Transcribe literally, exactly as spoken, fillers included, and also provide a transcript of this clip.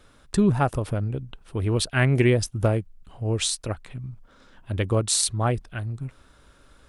too hath offended, for he was angry as thy horse struck him, and the gods smite anger.